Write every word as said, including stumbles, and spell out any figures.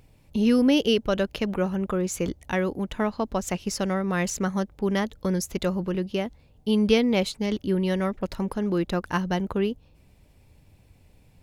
হিউমে এই পদক্ষেপ গ্ৰহণ কৰিছিল আৰু ওঠৰ শ পঁচাশী চনৰ মাৰ্চ মাহত পুনাত অনুষ্ঠিত হ'বলগীয়া ইণ্ডিয়ান নেচনেল ইউনিয়নৰ প্ৰথমখন বৈঠক আহ্বান কৰি